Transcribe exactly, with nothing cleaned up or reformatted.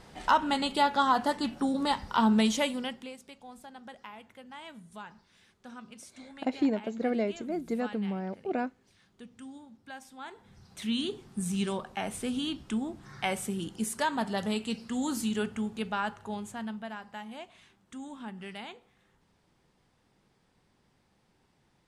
अब मैंने क्या कहा था कि टू में हमेशा यूनिट प्लेस पे कौन सा नंबर ऐड करना है, वन। तो हम इस टू में Афина, поздравляю тебя с девятым мая. Ура! तो two plus one three, zero, ऐसे ही टू, ऐसे ही। इसका मतलब है कि टू ज़ीरो टू के बाद कौन सा नंबर आता है, टू हंड्रेड एंड